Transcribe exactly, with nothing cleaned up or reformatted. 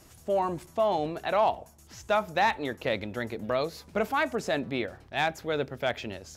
form foam at all. Stuff that in your keg and drink it, bros. But a five percent beer, that's where the perfection is.